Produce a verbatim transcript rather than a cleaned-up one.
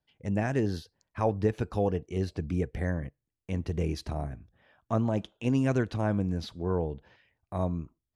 And that is how difficult it is to be a parent in today's time. Unlike any other time in this world, um,